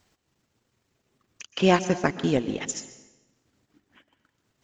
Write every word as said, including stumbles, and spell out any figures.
¿Qué haces aquí, Elías?